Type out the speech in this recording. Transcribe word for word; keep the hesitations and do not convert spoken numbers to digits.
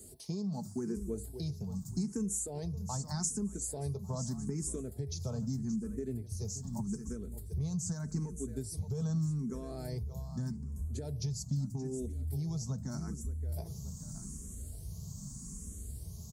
came up with it was Ethan. Ethan signed, I asked him to sign the project based on a pitch that I gave him that didn't exist of the villain. Me and Sarah came up with this villain guy that judges people. He was like a, a